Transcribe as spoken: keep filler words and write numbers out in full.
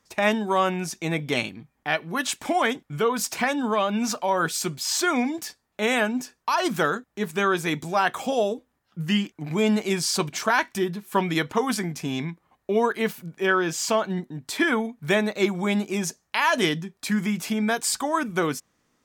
ten runs in a game. At which point, those ten runs are subsumed, and either, if there is a black hole, the win is subtracted from the opposing team, or if there is something two, then a win is added to the team that scored those.